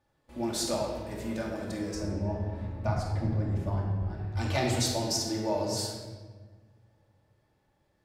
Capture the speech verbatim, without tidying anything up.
want to stop, if you don't want to do this anymore, that's completely fine. And Ken's response to me was,